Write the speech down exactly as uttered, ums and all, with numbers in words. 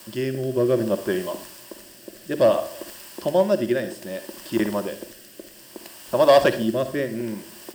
ゲームオーバー画面になったよ今。やっぱ止まんないといけないんですね、消えるまで。まだ朝日いません。